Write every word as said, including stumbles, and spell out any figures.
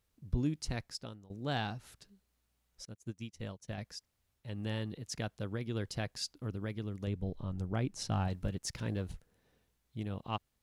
blue text on the left, so that's the detail text, and then it's got the regular text or the regular label on the right side, but it's kind of, you know, off